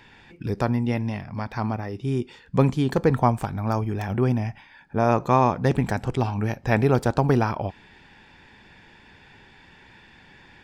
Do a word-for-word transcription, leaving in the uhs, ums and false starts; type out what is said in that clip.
หรือตอนเย็นๆเนี่ยมาทำอะไรที่บางทีก็เป็นความฝันของเราอยู่แล้วด้วยนะแล้วก็ได้เป็นการทดลองด้วยแทนที่เราจะต้องไปลาออก